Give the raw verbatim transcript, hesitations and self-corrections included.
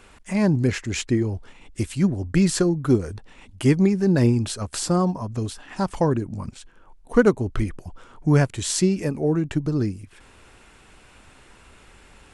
And, Mister Steele, if you will be so good, give me the names of some of those half-hearted ones, critical people who have to see in order to believe.